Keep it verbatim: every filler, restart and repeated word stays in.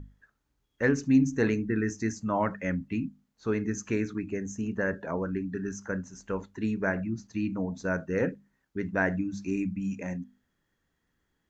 Else means the linked list is not empty. So in this case, we can see that our linked list consists of three values. Three nodes are there with values A, B, and